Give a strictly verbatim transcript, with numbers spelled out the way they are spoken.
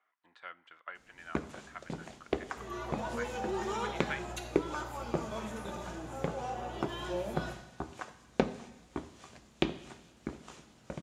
in terms of opening up and having those conditions. What do you think?